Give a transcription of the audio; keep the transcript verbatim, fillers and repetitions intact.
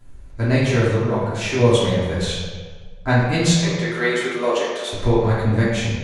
The nature of the rock assures me of this, and instinct agrees with logic to support my conviction.